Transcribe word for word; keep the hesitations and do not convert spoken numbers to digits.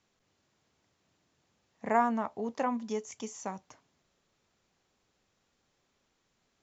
рано утром в детский сад